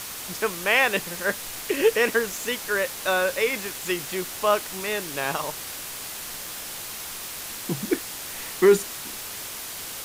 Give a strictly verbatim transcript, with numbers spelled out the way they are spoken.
demand in her, in her secret uh, agency to fuck men now. Where's